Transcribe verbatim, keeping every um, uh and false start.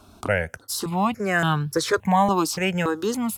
проект. Сегодня за счет малого и среднего бизнеса